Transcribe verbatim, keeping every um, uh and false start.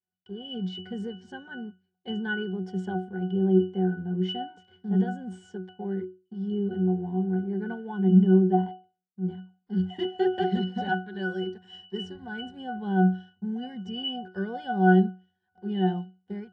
age, because if someone is not able to self-regulate their emotions, that Mhm. doesn't support you in the long run. You're gonna want to know that now. Definitely. This reminds me of um when we were dating early on, you know, very